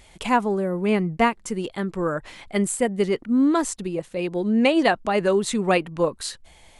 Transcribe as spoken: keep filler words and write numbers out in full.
Cavalier ran back to the emperor and said that it must be a fable made up by those who write books.